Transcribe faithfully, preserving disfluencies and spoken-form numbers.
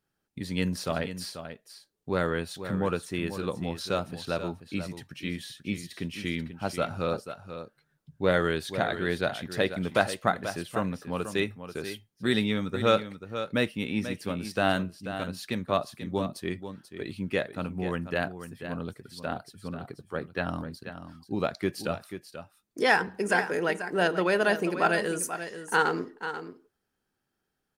using insights, insights. Whereas, Whereas commodity, commodity is a lot more surface lot more level, surface easy, level to produce, easy to produce, easy to consume, easy to consume has that hook. Has that hook. Whereas, Whereas category is actually category taking is actually the best taking practices, best from, the commodity, from the commodity, so it's reeling you in with the hook, with the hook making it easy making to understand. understand. You can kind of skim parts if you want to, want to, but you can get but kind of more in depth if you want to look at the stats, if you want to look at the breakdowns, all that good stuff. Good stuff. Yeah, exactly. Like the the way that I think about it is, um, um.